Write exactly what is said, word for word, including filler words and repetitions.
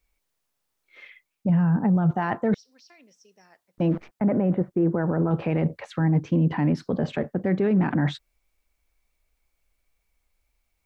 Yeah, I love that. There's, we're starting to see that, I think, and it may just be where we're located because we're in a teeny tiny school district, but they're doing that in our